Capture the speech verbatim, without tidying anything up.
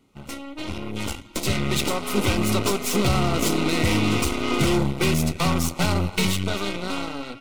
Ich klopfen, Fenster putzen, Rasen mähen. Du bist Hausherr, ich Personal.